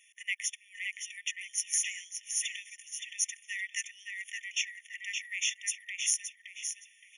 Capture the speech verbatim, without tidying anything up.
The next morning, large amounts of sales of students declared that all their literature and decorations are decent.